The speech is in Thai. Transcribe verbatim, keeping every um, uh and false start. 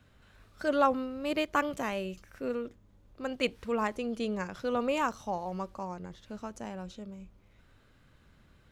คือเราไม่ได้ตั้งใจคือมันติดธุระจริงๆอ่ะคือเราไม่อยากขอออกมาก่อนอ่ะเธอเข้าใจเราใช่ไหม